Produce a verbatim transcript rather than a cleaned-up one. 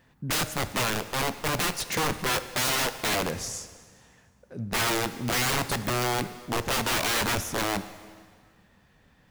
That's the thing, and, and that's true for all artists. They want to be with other artists and